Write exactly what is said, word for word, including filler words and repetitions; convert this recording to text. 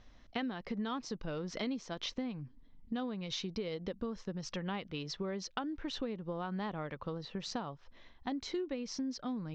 Emma could not suppose any such thing, knowing as she did that both the Mister Knightleys were as unpersuadable on that article as herself, and two basins only